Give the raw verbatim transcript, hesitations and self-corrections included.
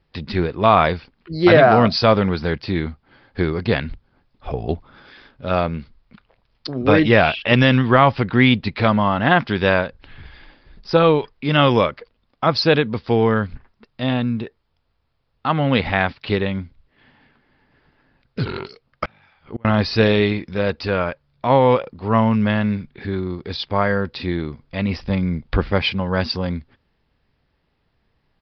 to, to it live. Yeah. I think Lauren Southern was there too, who, again, whole. Um, Which... But yeah, and then Ralph agreed to come on after that. So, you know, look, I've said it before, and I'm only half kidding when I say that uh, all grown men who aspire to anything professional wrestling